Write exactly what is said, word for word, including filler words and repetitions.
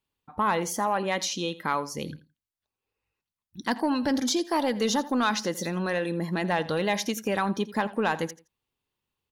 Pali s-au aliat și ei cauzei. Acum, pentru cei care deja cunoașteți renumele lui Mehmed al doilea, știți că era un tip calculat,